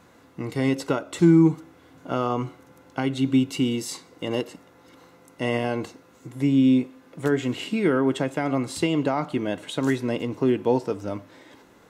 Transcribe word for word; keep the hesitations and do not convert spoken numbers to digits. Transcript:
Okay, it's got two um, I G B Ts in it, and the version here, which I found on the same document, for some reason they included both of them,